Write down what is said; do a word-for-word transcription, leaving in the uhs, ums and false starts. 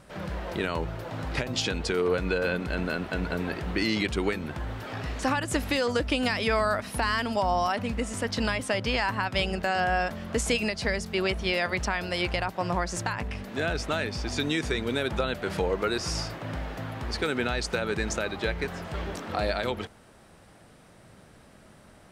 you know, tension to and, and, and, and, and be eager to win. So how does it feel looking at your fan wall? I think this is such a nice idea, having the, the signatures be with you every time that you get up on the horse's back. Yeah, it's nice. It's a new thing. We've never done it before, but it's, it's going to be nice to have it inside the jacket. I, I hope it's